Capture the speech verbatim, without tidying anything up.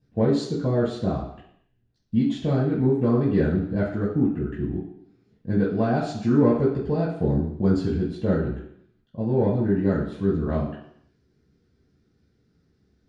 Twice the car stopped. Each time it moved on again after a hoot or two, and at last drew up at the platform whence it had started, although a hundred yards further out.